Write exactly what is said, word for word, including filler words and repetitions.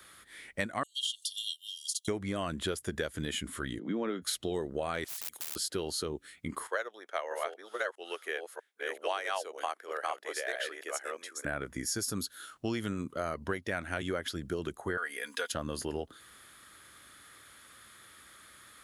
And our mission today is to go beyond just the definition for you. We want to explore why S Q L is still so incredibly powerful. We'll look at why it's so popular, how data actually gets into and out of these systems. We'll even uh, break down how you actually build a query and touch on those little